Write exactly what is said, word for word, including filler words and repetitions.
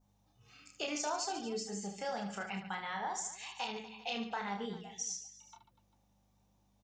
It is also used as a filling for empanadas and empanadillas.